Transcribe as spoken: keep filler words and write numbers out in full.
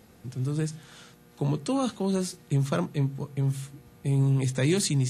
Entonces, como todas cosas en, en, en, en estadios iniciales,